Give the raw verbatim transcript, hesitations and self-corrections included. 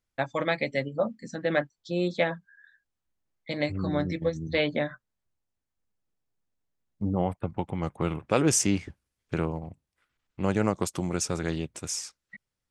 la forma que te digo, que son de mantequilla, en el, como en tipo Mm, estrella. no, tampoco me acuerdo. Tal vez sí, pero no, yo no acostumbro a esas galletas.